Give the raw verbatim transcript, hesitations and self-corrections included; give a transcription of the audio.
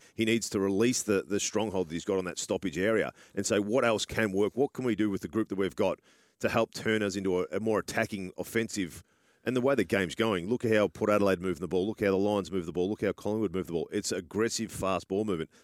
he needs to release the, the stronghold that he's got on that stoppage area and say, what else can work? What can we do with the group that we've got to help turn us into a, a more attacking, offensive? And the way the game's going, look at how Port Adelaide move the ball. Look how the Lions move the ball. Look how Collingwood move the ball. It's aggressive, fast ball movement.